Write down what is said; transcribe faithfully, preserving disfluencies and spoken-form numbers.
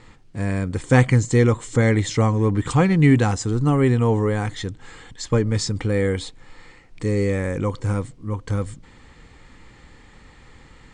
Um, the Fechins, they look fairly strong, although we kind of knew that, so there's not really an overreaction. Despite missing players, they uh, look to have look to have